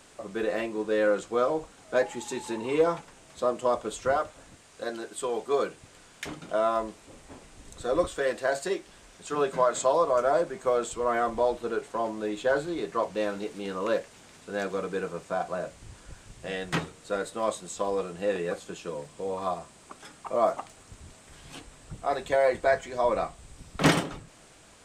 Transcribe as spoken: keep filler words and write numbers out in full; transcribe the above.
a bit of angle there as well. Battery sits in here, some type of strap, and it's all good. Um, so it looks fantastic. It's really quite solid, I know, because when I unbolted it from the chassis, it dropped down and hit me in the lip. So now I've got a bit of a fat lap. And so it's nice and solid and heavy, that's for sure. Oh, alright, undercarriage battery holder.